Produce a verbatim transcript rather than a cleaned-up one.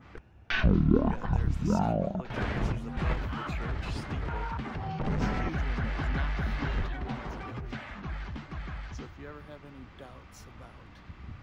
Yeah, there's the Sabbath Hotel. This is above the church steeple. It's huge and not the feel that you want it to be. So if you ever have any doubts about